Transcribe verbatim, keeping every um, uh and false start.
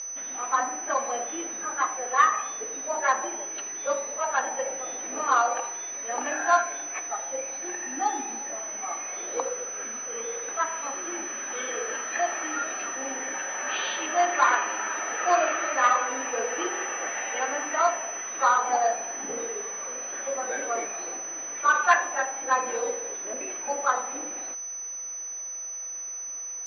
En traduction, on dit quand à cela, et puis on la Bible. Donc, on va parler de sentiment, et en même temps, parce que tout même du sentiment. Et pas sentir, et sentir, ou chirer par, connecter la harmonie de vie, et en même temps, par, comment dire, par ça qui a tiré, on va dire,